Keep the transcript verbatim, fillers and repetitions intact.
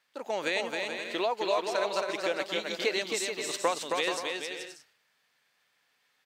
Outro convênio, convênio que logo, logo estaremos aplicando aqui e queremos, nos próximos meses,